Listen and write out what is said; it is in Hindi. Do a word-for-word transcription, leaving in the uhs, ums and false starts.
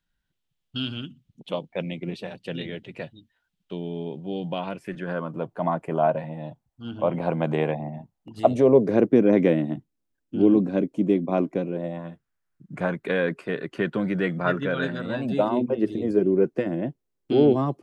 हम्म हम्म जॉब करने के लिए शहर चले गए, ठीक है। तो वो बाहर से जो है मतलब कमा के ला रहे हैं हम्म और हम्म, घर में दे रहे हैं। जी। अब जो लोग घर पे रह गए हैं वो हम्म। लोग घर की देखभाल कर रहे हैं, घर के खे, खेतों की देखभाल खेती कर बाड़ी रहे कर हैं, रहे हैं, यानी जी जी गांव में जी जी। जितनी जरूरतें हैं वो हम्म। वहाँ